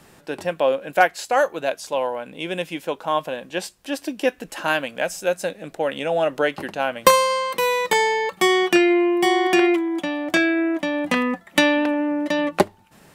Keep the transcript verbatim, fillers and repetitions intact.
the tempo. In fact, start with that slower one, even if you feel confident, just just to get the timing. That's that's important. You don't want to break your timing.